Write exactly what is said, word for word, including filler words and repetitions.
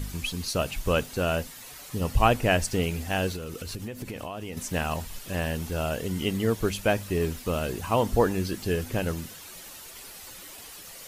and such, but uh, you know, podcasting has a, a significant audience now. And uh, in, in your perspective, uh, how important is it to kind of